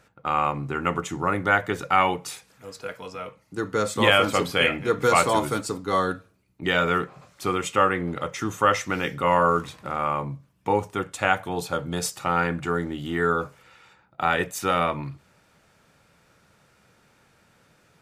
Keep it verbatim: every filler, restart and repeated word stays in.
Um, their number two running back is out. Nose tackle is out. Their best yeah, offensive, that's what I'm saying. Their best Fatu offensive is, guard. Yeah, they're so they're starting a true freshman at guard. Um, both their tackles have missed time during the year. Uh, it's um,